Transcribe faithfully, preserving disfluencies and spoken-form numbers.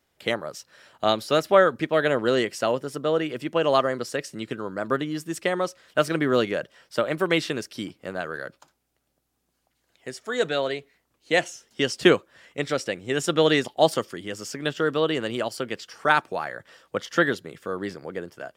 cameras. Um, so that's where people are going to really excel with this ability. If you played a lot of Rainbow Six and you can remember to use these cameras, that's going to be really good. So information is key in that regard. His free ability, yes, he has two. Interesting. This ability is also free. He has a signature ability, and then he also gets Trap Wire, which triggers me for a reason. We'll get into that.